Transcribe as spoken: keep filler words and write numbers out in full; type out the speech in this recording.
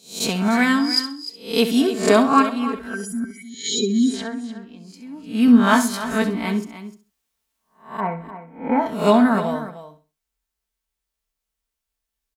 shame around, if you don't want to be the person shame turns you into, you must put an end to it. Get vulnerable.